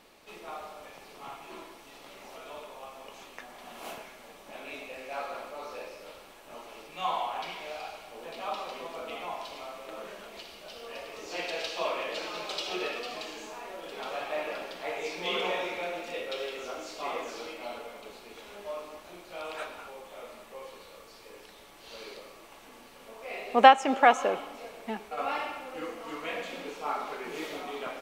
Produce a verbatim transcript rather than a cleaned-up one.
Well, that's impressive. Yeah.